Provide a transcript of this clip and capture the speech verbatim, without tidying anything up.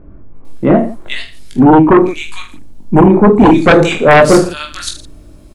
Ya, mengikut mengikuti per, uh, per,